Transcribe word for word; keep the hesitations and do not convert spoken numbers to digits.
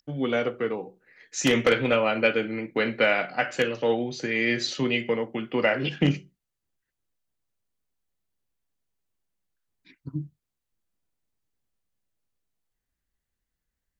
popular, pero siempre es una banda, teniendo en cuenta Axl Rose es un icono cultural.